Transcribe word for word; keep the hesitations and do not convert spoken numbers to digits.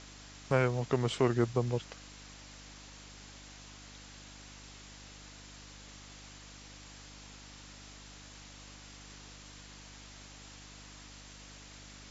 ايوه ممكن مشهور جدا برضه.